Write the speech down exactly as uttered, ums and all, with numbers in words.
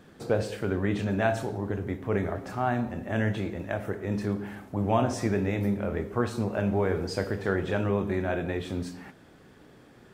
What's best for the region, and that's what we're going to be putting our time and energy and effort into. We want to see the naming of a personal envoy of the Secretary General of the United Nations.